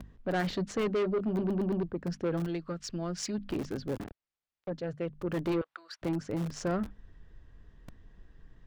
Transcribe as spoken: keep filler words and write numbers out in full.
But I should say they wouldn't because they'd only got small suitcases with them. Such as they'd put a day or two's things in, sir.